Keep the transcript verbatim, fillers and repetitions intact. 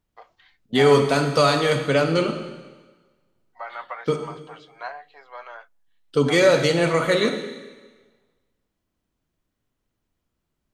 Llevo tantos años esperándolo. Van a ¿Tú, aparecer más personajes, van a ¿tú qué edad cambiar. tienes, Rogelio?